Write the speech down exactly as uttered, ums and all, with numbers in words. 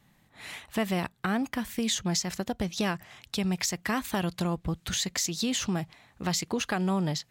Βέβαια, αν καθίσουμε σε αυτά τα παιδιά και με ξεκάθαρο τρόπο τους εξηγήσουμε βασικούς κανόνες